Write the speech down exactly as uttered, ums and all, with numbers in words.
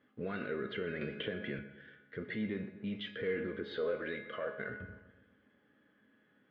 one a returning champion, competed, each paired with a celebrity partner.